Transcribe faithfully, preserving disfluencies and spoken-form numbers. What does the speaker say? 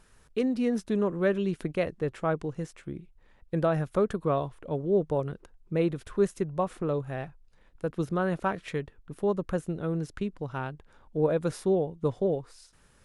Indians do not readily forget their tribal history, and I have photographed a war bonnet made of twisted buffalo hair that was manufactured before the present owner's people had or ever saw the horse.